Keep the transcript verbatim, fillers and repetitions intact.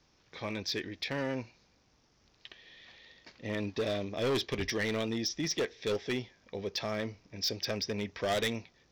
condensate return. And um, I always put a drain on these. These get filthy over time, and sometimes they need prodding